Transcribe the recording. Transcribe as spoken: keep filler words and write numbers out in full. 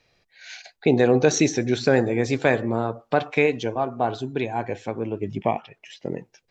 Quindi era un tassista giustamente che si ferma, parcheggia, va al bar, si ubriaca e fa quello che gli pare, giustamente.